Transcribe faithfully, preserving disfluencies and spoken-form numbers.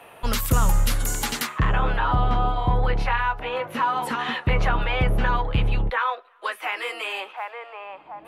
on the floor. I don't know what y'all been told. Bitch, your mans know if you don't, what's happening?